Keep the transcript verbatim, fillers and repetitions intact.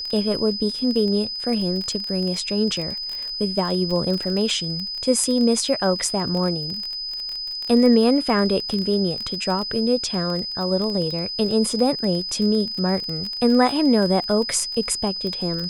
if it would be convenient for him to bring a stranger, with valuable information, to see Mister Oakes that morning. And the man found it convenient to drop into town a little later and incidentally to meet Martin, and let him know that Oakes expected him.